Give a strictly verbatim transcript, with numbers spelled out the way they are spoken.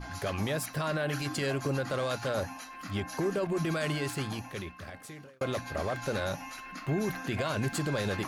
గమ్యస్థానానికి చేరుకున్న తర్వాత ఎక్కువ డబ్బు డిమాండ్ చేసే ఇక్కడి టాక్సీ డ్రైవర్ల ప్రవర్తన పూర్తిగా అనుచితమైనది.